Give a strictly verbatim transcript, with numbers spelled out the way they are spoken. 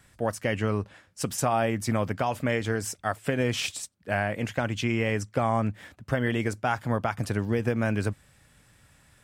sports schedule subsides. You know, the golf majors are finished. Uh, Inter-county G A A is gone. The Premier League is back, and we're back into the rhythm. And there's a